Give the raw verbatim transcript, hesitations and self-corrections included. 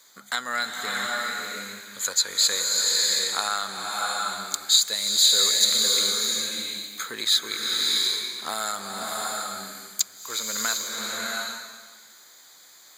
Amaranthine, if that's how you say it, um, stain, so it's going to be pretty sweet. Um, of course, I'm going to mess